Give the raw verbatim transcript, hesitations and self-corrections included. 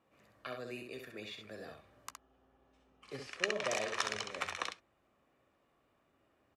I will leave information below. There's four bags in here.